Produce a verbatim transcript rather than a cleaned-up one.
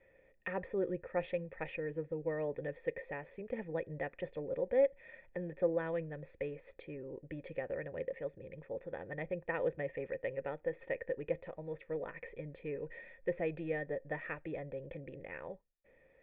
absolutely crushing pressures of the world and of success seem to have lightened up just a little bit, and it's allowing them space to be together in a way that feels meaningful to them. And I think that was my favorite thing about this fic, that we get to almost relax into this idea that the happy ending can be now.